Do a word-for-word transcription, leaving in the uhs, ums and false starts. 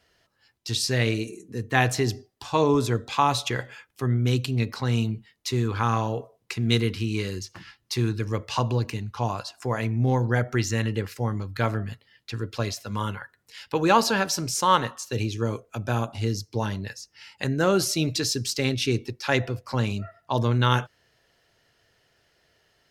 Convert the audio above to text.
to say that that's his pose or posture for making a claim to how committed he is to the Republican cause for a more representative form of government to replace the monarch. But we also have some sonnets that he's wrote about his blindness, and those seem to substantiate the type of claim, although not